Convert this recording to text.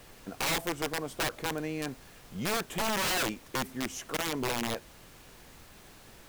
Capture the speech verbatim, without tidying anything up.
and offers are going to start coming in. You're too late if you're scrambling at